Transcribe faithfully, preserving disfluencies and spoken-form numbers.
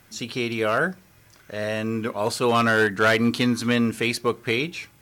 C K D R, and also on our Dryden Kinsman Facebook page.